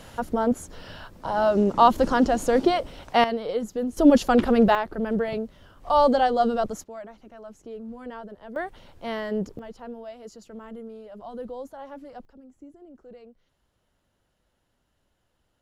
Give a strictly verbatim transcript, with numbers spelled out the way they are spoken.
half months um, off the contest circuit, and it's been so much fun coming back, remembering all that I love about the sport, and I think I love skiing more now than ever, and my time away has just reminded me of all the goals that I have for the upcoming season, including